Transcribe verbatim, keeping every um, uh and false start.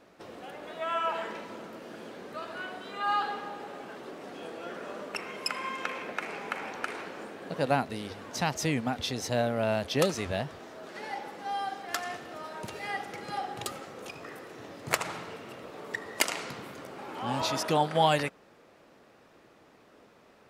Look at that, the tattoo matches her uh, jersey there. And she's gone wide.